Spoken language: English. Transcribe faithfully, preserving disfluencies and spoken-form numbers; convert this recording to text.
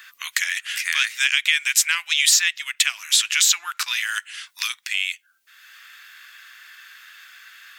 Okay? okay. But, th- again, that's not what you said you would tell her. So just so we're clear, Luke P.